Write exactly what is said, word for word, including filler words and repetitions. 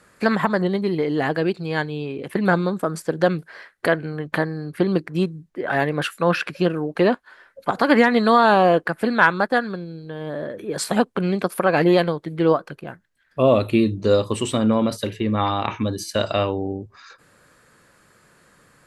افلام محمد هنيدي اللي اللي عجبتني يعني فيلم همام في امستردام. كان كان فيلم جديد يعني ما شفناهوش كتير وكده. فاعتقد يعني ان هو كفيلم عامه من يستحق ان انت تتفرج عليه يعني وتدي له وقتك يعني. اه اكيد، خصوصا ان هو مثل فيه مع احمد السقا و...